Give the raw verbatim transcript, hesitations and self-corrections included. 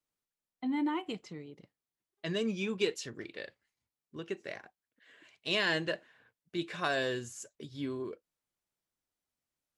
And then I get to read it. And then you get to read it. Look at that. And because you